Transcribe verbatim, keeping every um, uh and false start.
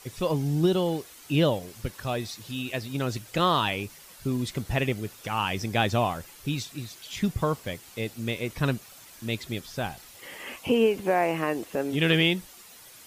I feel a little ill because he, as you know, as a guy who's competitive with guys, and guys are, he's he's too perfect. It it kind of makes me upset. He is very handsome. You know what I mean?